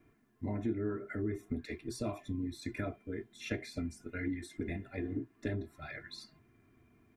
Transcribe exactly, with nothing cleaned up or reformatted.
Modular arithmetic is often used to calculate checksums that are used within identifiers.